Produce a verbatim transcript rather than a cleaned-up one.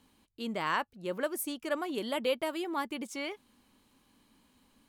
இந்த ஆப் எவ்வளவு சீக்கிரமா எல்லா டேட்டாவையும் மாத்திடுச்சு.